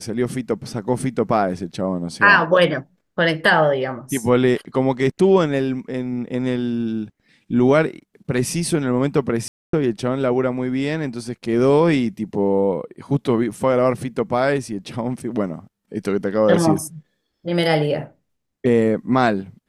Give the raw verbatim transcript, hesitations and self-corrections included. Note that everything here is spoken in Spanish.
salió Fito, sacó Fito Páez, el chabón, o sea. Ah, bueno, conectado, digamos. Tipo, le, como que estuvo en el, en, en el lugar preciso, en el momento preciso, y el chabón labura muy bien, entonces quedó y tipo, justo vi- fue a grabar Fito Páez y el chabón, fi- bueno, esto que te acabo de decir. Hermoso. Primera liga. Eh, mal.